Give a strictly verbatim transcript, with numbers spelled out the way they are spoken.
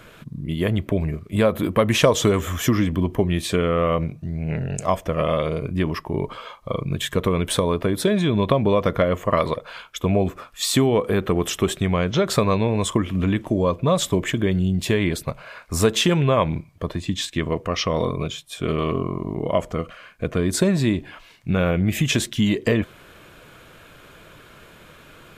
Я не помню. Я пообещал, что я всю жизнь буду помнить автора, девушку, значит, которая написала эту рецензию, но там была такая фраза, что, мол, все это, вот, что снимает Джексон, оно насколько далеко от нас, что вообще говоря неинтересно. Зачем нам, патетически вопрошала, значит, автор этой рецензии, мифические эльфы?